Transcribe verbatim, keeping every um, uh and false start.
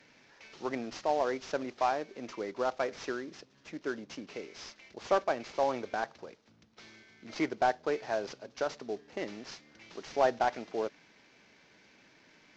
We're going to install our H seventy-five into a Graphite Series two thirty T case. We'll start by installing the backplate. You can see the backplate has adjustable pins which slide back and forth.